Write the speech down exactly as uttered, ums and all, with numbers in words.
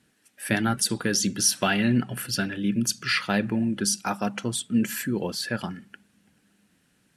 Ferner zog er sie bisweilen auch für seine Lebensbeschreibungen des Aratos und Pyrrhos heran.